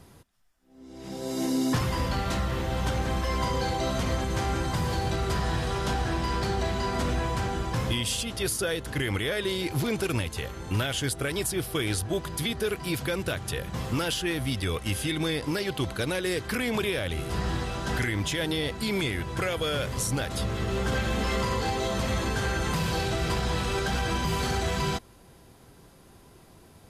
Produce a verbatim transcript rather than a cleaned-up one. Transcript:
Ищите сайт Крым Реалии в интернете, наши страницы в Facebook, Twitter и ВКонтакте, наши видео и фильмы на YouTube-канале Крым Реалии. Крымчане имеют право знать.